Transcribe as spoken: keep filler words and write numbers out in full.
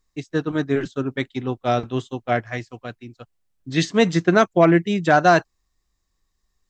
इससे तुम्हें डेढ़ सौ रुपए किलो का, दो सौ का, ढाई सौ का, तीन सौ, जिसमें जितना क्वालिटी ज्यादा